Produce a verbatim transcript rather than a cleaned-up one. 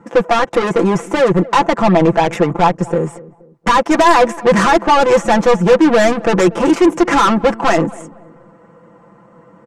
for factories that use safe and ethical manufacturing practices. Pack your bags with high-quality essentials you'll be wearing for vacations to come with Quince.